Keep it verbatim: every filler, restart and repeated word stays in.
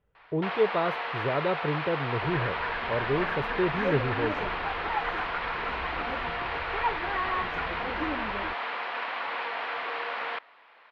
उनके पास ज़्यादा प्रिंटर नहीं है और वे सस्ते भी नहीं होते।